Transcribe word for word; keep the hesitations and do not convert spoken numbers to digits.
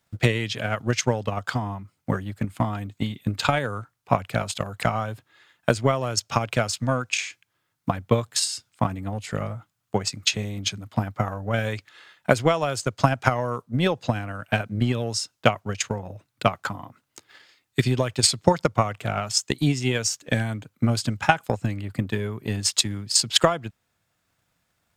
page at rich roll dot com, where you can find the entire podcast archive, as well as podcast merch, my books, Finding Ultra, Voicing Change in the Plant Power Way, as well as the Plant Power Meal Planner at meals dot rich roll dot com. If you'd like to support the podcast, the easiest and most impactful thing you can do is to subscribe to